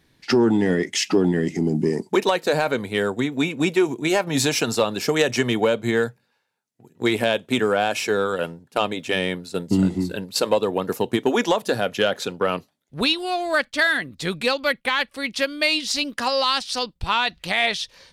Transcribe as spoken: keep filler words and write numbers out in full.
Extraordinary, extraordinary human being. We'd like to have him here. We we we do. We have musicians on the show. We had Jimmy Webb here. We had Peter Asher and Tommy James and, mm-hmm. and and some other wonderful people. We'd love to have Jackson Browne. We will return to Gilbert Gottfried's amazing, colossal podcast